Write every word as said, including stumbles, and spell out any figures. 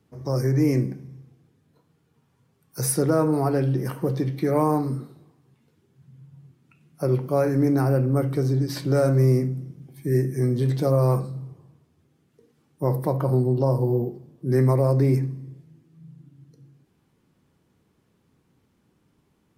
الطاهرين. السلام على الإخوة الكرام القائمين على المركز الإسلامي في إنجلترا، وفقهم الله لمراضيه.